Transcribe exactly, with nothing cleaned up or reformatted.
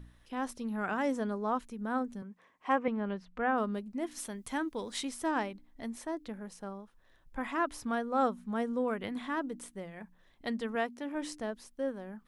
Casting her eyes on a lofty mountain, having on its brow a magnificent temple, she sighed, and said to herself, "Perhaps my love, my lord, inhabits there," and directed her steps thither.